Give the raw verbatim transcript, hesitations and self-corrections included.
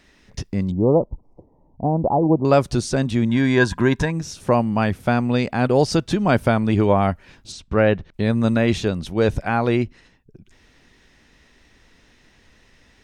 in Europe. And I would love to send you New Year's greetings from my family and also to my family who are spread in the nations with Ali.